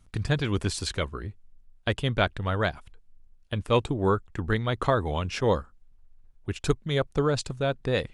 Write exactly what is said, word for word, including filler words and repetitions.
Contented with this discovery, I came back to my raft, and fell to work to bring my cargo on shore, which took me up the rest of that day.